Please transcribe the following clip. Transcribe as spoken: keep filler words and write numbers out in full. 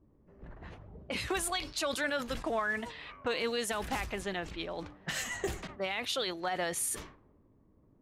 It was like Children of the Corn, but it was alpacas in a field. They actually let us